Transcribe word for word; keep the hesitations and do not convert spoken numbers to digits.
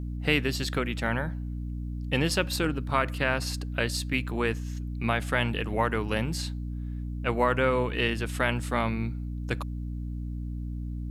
Hey, this is Cody Turner. In this episode of the podcast, I speak with my friend Eduardo Lins. Eduardo is a friend from the